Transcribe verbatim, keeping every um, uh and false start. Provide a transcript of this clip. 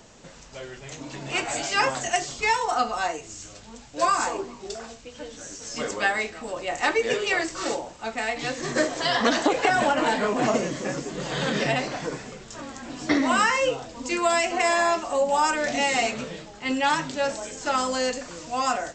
It's just a shell of ice. Why? Because it's very cool. Yeah, everything here is cool. Okay, just you don't want to have a one. Okay. Why do I have a water egg and not just solid water?